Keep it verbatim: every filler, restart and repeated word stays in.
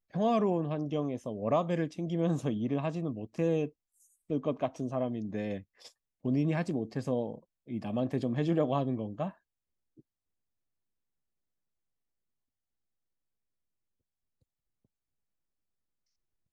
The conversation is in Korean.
평화로운 환경에서 워라밸을 챙기면서 일을 하지는 못했을 것 같은 사람인데 본인이 하지 못해서 이 남한테 좀 해주려고 하는 건가?